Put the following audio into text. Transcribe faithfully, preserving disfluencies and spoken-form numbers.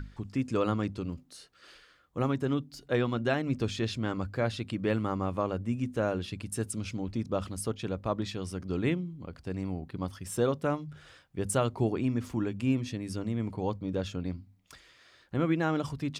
איכותית לעולם העיתונות. עולם העיתונות היום עדיין מתאושש מהמכה שקיבל מהמעבר לדיגיטל, שקיצץ משמעותית בהכנסות של הפאבלישרס הגדולים, הקטנים הוא כמעט חיסל אותם, ויצר קוראים מפולגים שניזונים ממקורות מידע שונים. האם הבינה המלאכותית